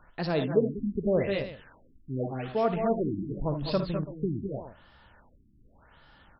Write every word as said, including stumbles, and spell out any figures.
As I looked into bed, I trod heavily upon something thin.